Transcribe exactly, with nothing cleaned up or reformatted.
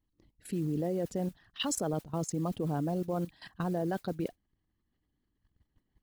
في ولاية حصلت عاصمتها ملبورن على لقب